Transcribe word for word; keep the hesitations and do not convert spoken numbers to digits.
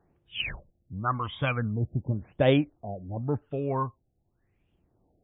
Number seven, Michigan State. At number four,